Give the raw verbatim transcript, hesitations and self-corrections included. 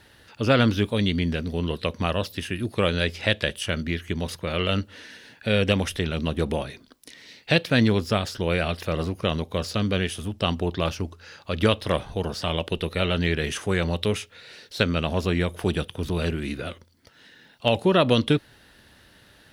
Az elemzők annyi mindent gondoltak már azt is, hogy Ukrajna egy hetet sem bír ki Moszkva ellen, de most tényleg nagy a baj. hetvennyolc zászlóalj állt fel az ukránokkal szemben, és az utánpótlásuk a gyatra orosz állapotok ellenére is folyamatos, szemben a hazaiak fogyatkozó erőivel. A korábban több